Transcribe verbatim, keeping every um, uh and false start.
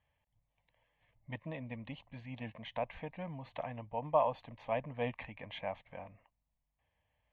Mitten in dem dicht besiedelten Stadtviertel musste eine Bombe aus dem Zweiten Weltkrieg entschärft werden.